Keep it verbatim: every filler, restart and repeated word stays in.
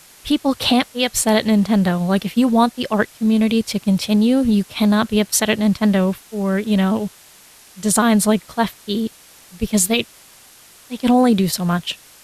people can't be upset at Nintendo. Like, if you want the art community to continue, you cannot be upset at Nintendo for, you know, designs like Klefki, because they they can only do so much.